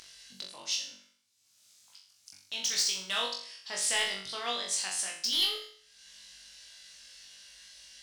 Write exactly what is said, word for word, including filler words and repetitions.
devotion. Interesting note, Hesed in plural is Hesedim.